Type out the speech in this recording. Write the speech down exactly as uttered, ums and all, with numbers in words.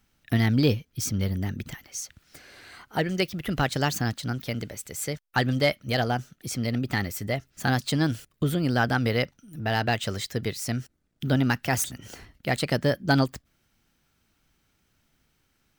önemli isimlerinden bir tanesi. Albümdeki bütün parçalar sanatçının kendi bestesi. Albümde yer alan isimlerin bir tanesi de sanatçının uzun yıllardan beri beraber çalıştığı bir isim, Donny McCaslin. Gerçek adı Donald